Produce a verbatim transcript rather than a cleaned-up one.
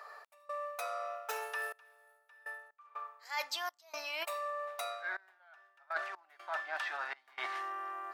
Radio Canu. Euh, la radio n'est pas bien surveillée.